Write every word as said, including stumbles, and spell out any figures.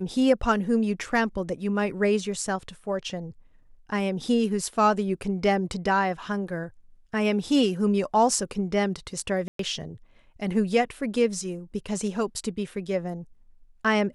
he upon whom you trampled that you might raise yourself to fortune. I am he whose father you condemned to die of hunger. I am he whom you also condemned to starvation, and who yet forgives you because he hopes to be forgiven. I am